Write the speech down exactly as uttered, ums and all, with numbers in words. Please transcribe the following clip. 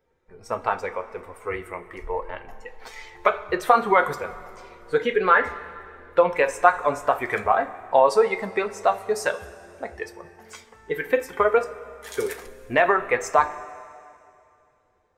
Sometimes I got them for free from people, and yeah. But it's fun to work with them. So keep in mind, don't get stuck on stuff you can buy. Also, you can build stuff yourself, like this one. If it fits the purpose, do it. Never get stuck